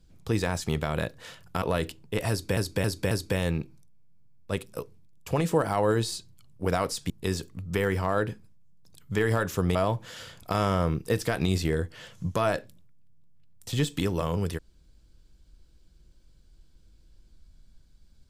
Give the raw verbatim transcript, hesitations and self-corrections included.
please ask me about it. Uh, like it has been, has, has been like twenty-four hours without speed is very hard, very hard for me. Well, um, it's gotten easier, but to just be alone with your